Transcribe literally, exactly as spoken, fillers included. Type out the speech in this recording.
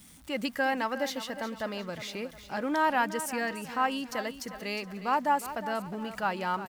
नवदशशतं तमे वर्षे अरुणाराजस्य रिहाई चलच्चित्रे विवादास्पद भूमिकायां